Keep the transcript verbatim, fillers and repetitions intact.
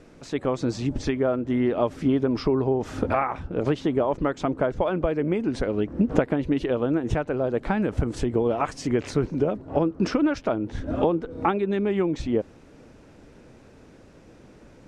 Klassik aus den siebzigern, die auf jedem Schulhof ah, richtige Aufmerksamkeit, vor allem bei den Mädels erregten. Da kann ich mich erinnern, ich hatte leider keine fünfziger oder achtziger Zünder und ein schöner Stand und angenehme Jungs hier.